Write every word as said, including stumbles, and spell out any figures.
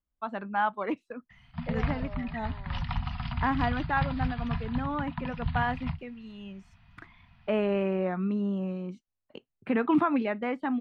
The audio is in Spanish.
pasar nada por eso. Entonces él me estaba, ajá, él me estaba contando como que no, es que lo que pasa es que mis, eh, mis, creo que un familiar de él se